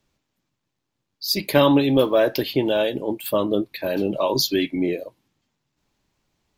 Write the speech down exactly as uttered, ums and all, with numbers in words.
Sie kamen immer weiter hinein und fanden keinen Ausweg mehr.